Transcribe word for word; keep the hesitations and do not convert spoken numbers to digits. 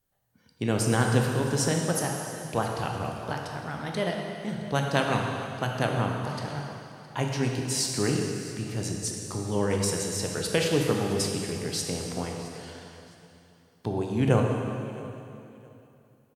You know, it's not difficult to say. What's that? Blacktop rum. Blacktop rum. I did it. Yeah, blacktop rum. Blacktop rum. Blacktop rum. I drink it straight because it's glorious as a sipper, especially from a whiskey drinker's standpoint. But what you don't